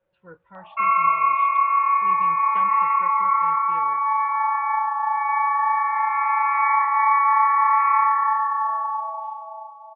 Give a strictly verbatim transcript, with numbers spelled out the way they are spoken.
were partially demolished, leaving stumps of brickwork in a field.